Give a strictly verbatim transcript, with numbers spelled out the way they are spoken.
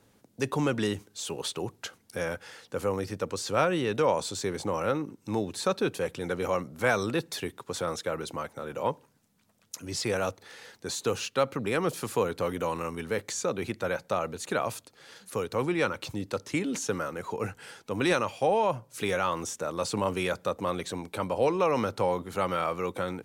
det kommer bli så stort. Eh, därför om vi tittar på Sverige idag så ser vi snarare en motsatt utveckling där vi har väldigt tryck på svensk arbetsmarknad idag. Vi ser att det största problemet för företag idag när de vill växa, det är att hitta rätt arbetskraft. Företag vill gärna knyta till sig människor. De vill gärna ha fler anställda så man vet att man liksom kan behålla dem ett tag framöver och kan